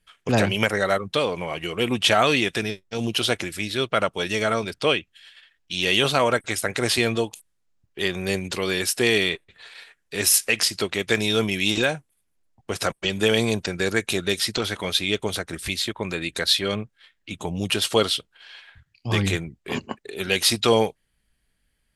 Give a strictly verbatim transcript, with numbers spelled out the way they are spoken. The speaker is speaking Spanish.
porque a Claro, mí me regalaron todo, no, yo lo he luchado y he tenido muchos sacrificios para poder llegar a donde estoy. Y ellos ahora que están creciendo en- dentro de este es éxito que he tenido en mi vida, pues también deben entender de que el éxito se consigue con sacrificio, con dedicación y con mucho esfuerzo, de obvio. que el, el éxito